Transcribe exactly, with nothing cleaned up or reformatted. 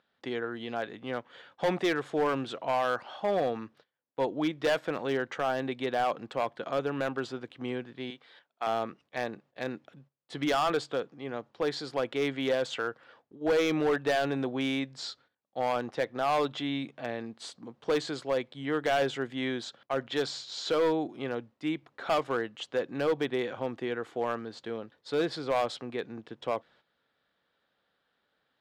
Theater United. You know, home theater forums are home, but we definitely are trying to get out and talk to other members of the community. Um, and and to be honest, uh, you know, places like A V S are way more down in the weeds on technology, and places like your guys' reviews are just so, you know, deep coverage that nobody at Home Theater Forum is doing. So this is awesome getting to talk.